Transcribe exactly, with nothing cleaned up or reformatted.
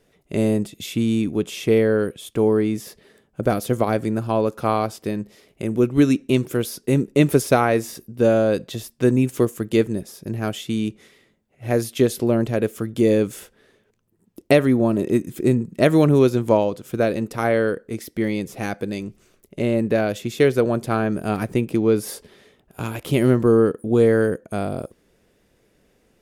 and she would share stories about surviving the Holocaust, and, and would really emph- em- emphasize the just the need for forgiveness, and how she has just learned how to forgive everyone in everyone who was involved for that entire experience happening. And uh, she shares that one time, uh, I think it was, uh, I can't remember where, uh,